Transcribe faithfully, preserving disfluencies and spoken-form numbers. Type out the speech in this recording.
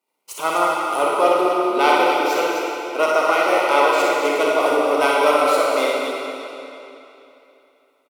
स्थानमा भरपर्दो लागत कुशल र तपाईलाई आवश्यक विकल्पहरू प्रदान गर्न सक्ने